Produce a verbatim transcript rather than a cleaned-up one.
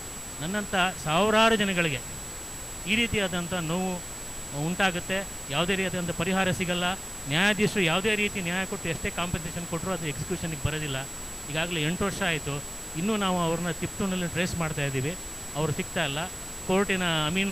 ನನ್ನಂಥ ಸಾವಿರಾರು ಜನಗಳಿಗೆ ಈ ರೀತಿಯಾದಂಥ ನೋವು ಉಂಟಾಗುತ್ತೆ. ಯಾವುದೇ ರೀತಿಯಾದಂಥ ಪರಿಹಾರ ಸಿಗಲ್ಲ. ನ್ಯಾಯಾಧೀಶರು ಯಾವುದೇ ರೀತಿ ನ್ಯಾಯ ಕೊಟ್ಟು ಎಷ್ಟೇ ಕಾಂಪನ್ಸೇಷನ್ ಕೊಟ್ಟರು ಅದು ಎಕ್ಸಿಕ್ಯೂಷನ್ಗೆ ಬರೋದಿಲ್ಲ. ಈಗಾಗಲೇ ಎಂಟು ವರ್ಷ ಆಯಿತು, ಇನ್ನೂ ನಾವು ಅವ್ರನ್ನ ತಿಪ್ಟೂನಲ್ಲಿ ಟ್ರೇಸ್ ಮಾಡ್ತಾ ಇದ್ದೀವಿ, ಅವರು ಸಿಗ್ತಾ ಇಲ್ಲ. ಕೋರ್ಟಿನ ಅಮೀನ್